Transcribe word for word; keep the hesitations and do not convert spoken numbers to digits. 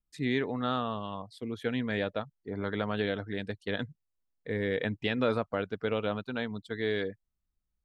recibir una solución inmediata, que es lo que la mayoría de los clientes quieren. Eh, entiendo esa parte, pero realmente no hay mucho que,